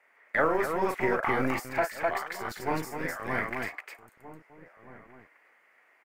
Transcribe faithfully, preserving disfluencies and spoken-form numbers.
Arrows will appear on these text texts once they are linked.